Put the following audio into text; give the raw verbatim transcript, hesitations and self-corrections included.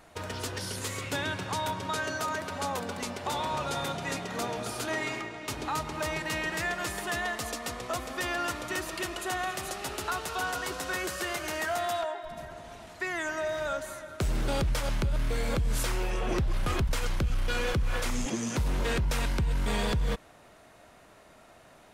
Spent all my life holding all of it closely. I played it innocent, a feel of discontent. I'm finally facing it all, fearless.